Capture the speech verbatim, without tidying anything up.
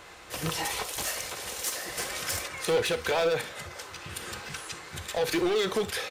So, ich habe gerade auf die Uhr geguckt.